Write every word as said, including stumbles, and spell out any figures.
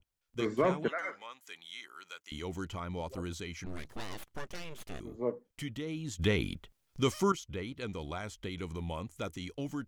The calendar month and year that the overtime authorization request pertains to. Today's date. The first date and the last date of the month that the overtime